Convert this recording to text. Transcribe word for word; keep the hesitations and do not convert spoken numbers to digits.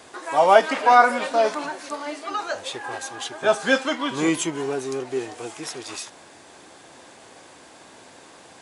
Давайте парами ставить. Вообще классно, вообще классно. Я свет выключу. На ютубе Владимир Белин, подписывайтесь.